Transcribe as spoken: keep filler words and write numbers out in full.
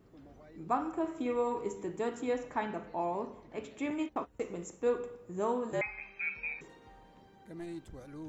Bunker fuel is the dirtiest kind of oil, extremely toxic when spilled, though less.